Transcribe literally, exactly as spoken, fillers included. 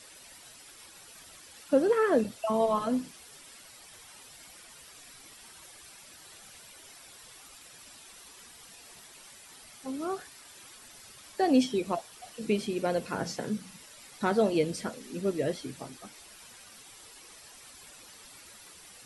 可是它很高啊。啊，但你喜欢就比起一般的爬山，爬这种岩场，你会比较喜欢吧？